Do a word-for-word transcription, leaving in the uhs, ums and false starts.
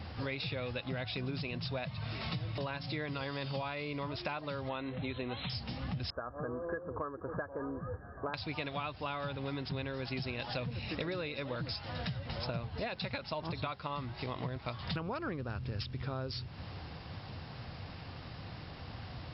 ratio that you're actually losing in sweat. Last year in Ironman Hawaii, Norman Stadler won using this, this stuff, and Chris McCormick was second. Last weekend at Wildflower, the women's winner was using it, so it really, it works. So yeah, check out saltstick dot com if you want more info. And I'm wondering about this because